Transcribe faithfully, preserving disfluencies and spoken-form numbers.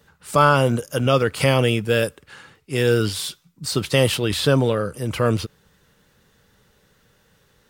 find another county that is substantially similar in terms of